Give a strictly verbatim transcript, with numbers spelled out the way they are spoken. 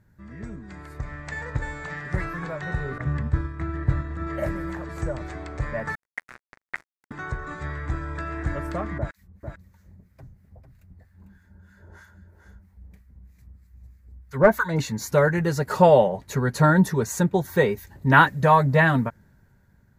News. The great thing about videos, editing out stuff. That's. Let's talk about it. The Reformation started as a call to return to a simple faith, not dogged down by